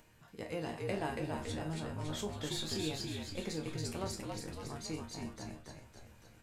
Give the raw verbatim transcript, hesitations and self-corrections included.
ja elää, elää, elää elämänsä suhteessa siihen, eikä se ole sitä lastenkirjoista, vaan siitä, siitä että